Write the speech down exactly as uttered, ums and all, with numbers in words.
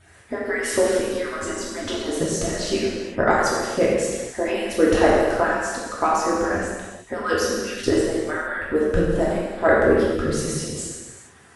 Her graceful figure was as rigid as a statue. Her eyes were fixed. Her hands were tightly clasped across her breast. Her lips moved as they murmured with pathetic, heartbreaking persistence.